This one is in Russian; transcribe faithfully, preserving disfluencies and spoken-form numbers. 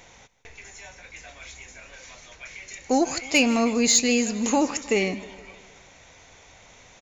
ух ты мы вышли из бухты